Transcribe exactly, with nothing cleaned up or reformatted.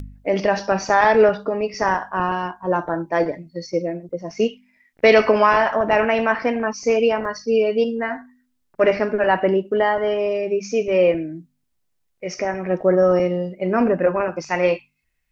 el traspasar los cómics a, a, a la pantalla. No sé si realmente es así, pero como a, o dar una imagen más seria, más fidedigna. Por ejemplo, la película de D C de, es que ahora no recuerdo el, el nombre, pero bueno, que sale